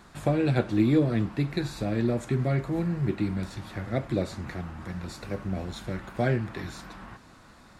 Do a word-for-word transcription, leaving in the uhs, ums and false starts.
Fall hat Leo ein dickes Seil auf dem Balkon, mit dem er sich herablassen kann, wenn das Treppenhaus verqualmt ist.